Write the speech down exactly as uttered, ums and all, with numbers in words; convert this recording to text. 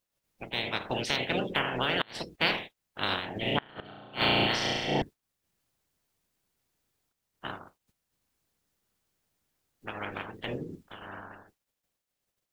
Ok, và cùng xem cái mức tăng với lãi suất kép à, như là à, đâu rồi bạn tính à,